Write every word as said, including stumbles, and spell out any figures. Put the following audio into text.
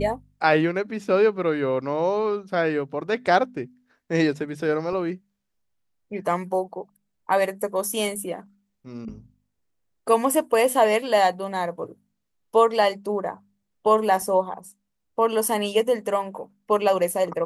¿Ya? Hay un episodio, pero yo no, o sea, yo por descarte. Y ese episodio no me lo vi. Yo tampoco. A ver, te tocó ciencia. Mm. ¿Cómo se puede saber la edad de un árbol? Por la altura, por las hojas, por los anillos del tronco, por la dureza del tronco.